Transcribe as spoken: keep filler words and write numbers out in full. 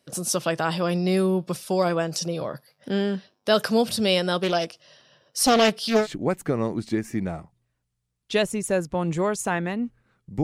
and stuff like that who I knew before I went to New York. Mm. They'll come up to me and they'll be like, so like you're... What's going on with Jessie now? Jessie says, bonjour, Simon.